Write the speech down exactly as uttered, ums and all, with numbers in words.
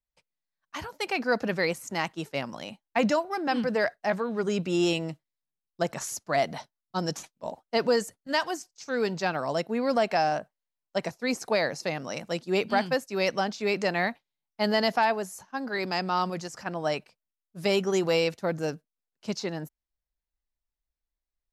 I don't think I grew up in a very snacky family. I don't remember mm. there ever really being like a spread on the table. It was, and that was true in general. Like we were like a, like a three squares family. Like you ate breakfast, mm. you ate lunch, you ate dinner. And then if I was hungry, my mom would just kind of like vaguely wave towards the kitchen and